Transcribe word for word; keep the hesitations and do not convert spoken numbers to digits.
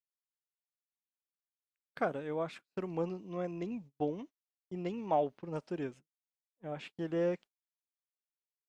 Cara, eu acho que o ser humano não é nem bom e nem mal por natureza. Eu acho que ele é